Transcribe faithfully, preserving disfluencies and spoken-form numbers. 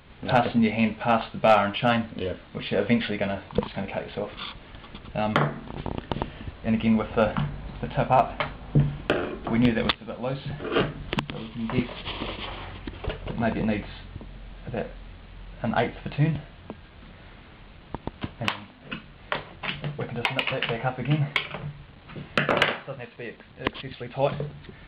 passing your hand past the bar and chain, yeah. which are eventually going to just going to cut yourself. Um, and again with the, the tip up, we knew that was a bit loose, so we can guess that maybe it needs about an eighth of a turn, and then we can just nip that back up again. It doesn't have to be excessively tight.